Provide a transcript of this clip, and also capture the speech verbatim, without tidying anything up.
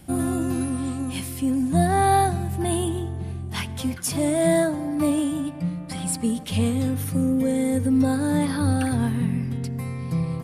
If you love me like you tell me, please be careful with my heart.